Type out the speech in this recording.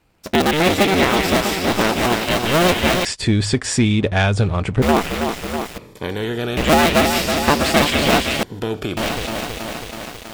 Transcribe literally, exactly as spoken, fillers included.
An amazing analysis about what it really takes to succeed as an entrepreneur. I know you're going to enjoy this conversation with Bo Peep.